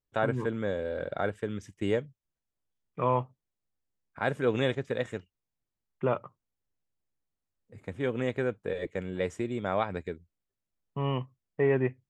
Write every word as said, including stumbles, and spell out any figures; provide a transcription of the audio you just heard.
انت عارف مم. فيلم عارف فيلم ست ايام؟ اه. عارف الاغنيه اللي كانت في الاخر؟ لا. كان في اغنيه كده بت... كان العسيري مع واحده كده. مم. هي دي.